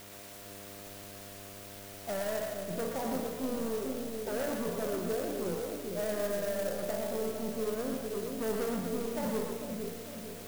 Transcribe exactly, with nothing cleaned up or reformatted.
É, então, sabe que hoje, por exemplo, é, eu estava falando com o cliente, que a gente, sabe,